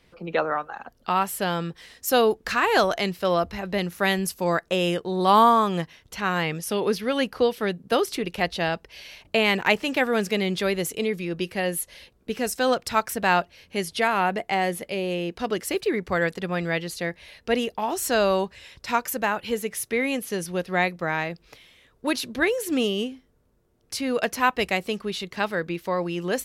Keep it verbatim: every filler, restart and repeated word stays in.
together on that. Awesome. So Kyle and Philip have been friends for a long time. So it was really cool for those two to catch up. And I think everyone's going to enjoy this interview because because Philip talks about his job as a public safety reporter at the Des Moines Register, but he also talks about his experiences with RAGBRAI, which brings me to a topic I think we should cover before we listen